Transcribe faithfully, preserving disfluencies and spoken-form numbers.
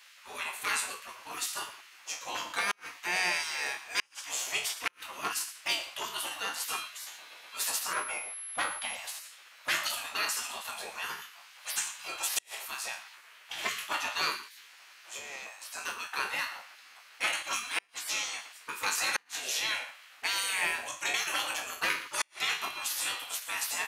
Ou ela faz uma proposta de colocar é, médicos vinte e quatro horas em todas as unidades de saúde. Você sabe quanto é isso? Quantas unidades de saúde nós estamos em Goiânia? É impossível de fazer. O que pode dar de senador Canela é promete de fazer atingir é, no primeiro ano de mandato oitenta por cento dos P S F